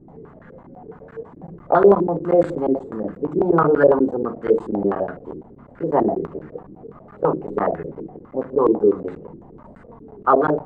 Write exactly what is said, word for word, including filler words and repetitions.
Allah mutlu etsin hepsini. Bütün yavrularımızı mutlu etsin ya Rabbi. Güzel bir gün. Çok güzel bir gün. Mutlu olduğu bir gün. Allah